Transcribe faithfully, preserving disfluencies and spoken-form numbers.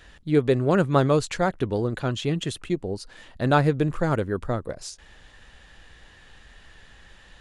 You have been one of my most tractable and conscientious pupils, and I have been proud of your progress.